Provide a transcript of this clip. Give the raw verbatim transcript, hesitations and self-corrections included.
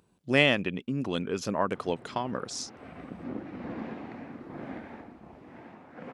Land in England is an article of commerce.